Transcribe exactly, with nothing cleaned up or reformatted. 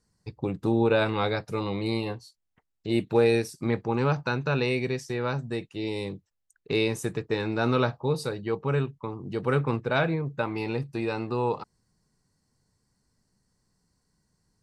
cultura, nuevas gastronomías. Y pues me pone bastante alegre, Sebas, de que eh, se te estén dando las cosas. Yo por el, con- yo por el contrario, también le estoy dando